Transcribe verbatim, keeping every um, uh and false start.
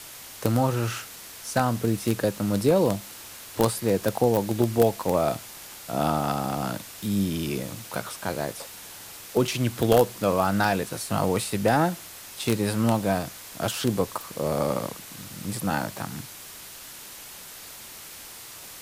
Ты можешь сам прийти к этому делу после такого глубокого э, и, как сказать, очень плотного анализа самого себя, через много ошибок, э, не знаю, там,